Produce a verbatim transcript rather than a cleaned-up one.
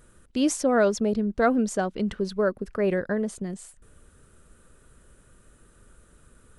These sorrows made him throw himself into his work with greater earnestness.